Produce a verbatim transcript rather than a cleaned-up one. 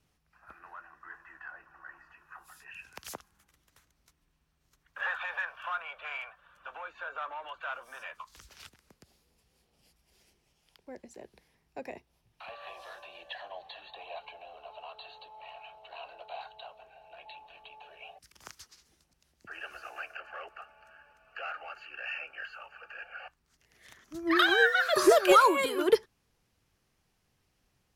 I'm the one who gripped you tight and raised you from perdition. This isn't funny, Dean. The voice says I'm almost out of minutes. Where is it? Okay. I favor the eternal Tuesday afternoon of an autistic man who drowned in a bathtub in nineteen fifty-three. Freedom is a length of rope. God wants you to hang yourself with it. Whoa, dude!